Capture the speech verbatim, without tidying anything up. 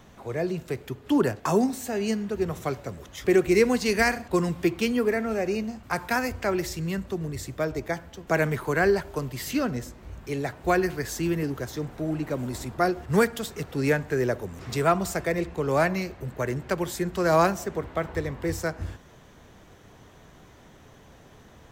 mejorar la infraestructura, aún sabiendo que nos falta mucho. Pero queremos llegar con un pequeño grano de arena a cada establecimiento municipal de Castro para mejorar las condiciones en las cuales reciben educación pública municipal nuestros estudiantes de la comuna. Llevamos acá en el Coloane un cuarenta por ciento de avance por parte de la empresa